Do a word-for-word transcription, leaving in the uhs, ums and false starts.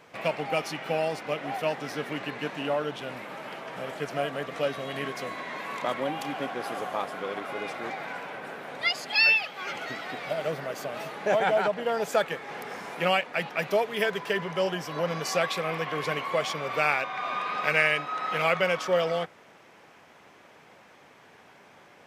A couple gutsy calls, but we felt as if we could get the yardage, and you know, the kids made, made the plays when we needed to. Bob, when did you think this was a possibility for this group? I, those are my sons. All right, guys, I'll be there in a second. You know, I, I, I thought we had the capabilities of winning the section. I don't think there was any question with that. And then, you know, I've been at Troy a long